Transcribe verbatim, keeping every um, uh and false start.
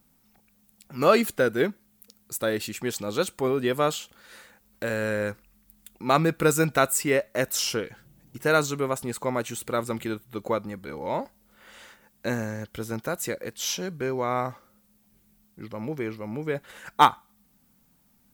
No i wtedy staje się śmieszna rzecz, ponieważ e, mamy prezentację E trzy. I teraz, żeby was nie skłamać, już sprawdzam, kiedy to dokładnie było. E, prezentacja E trzy była... Już wam mówię, już wam mówię. A!